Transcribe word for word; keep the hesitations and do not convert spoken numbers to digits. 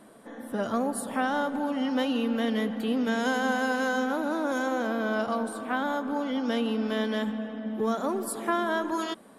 فأصحاب الميمنة ما أصحاب الميمنة وأصحاب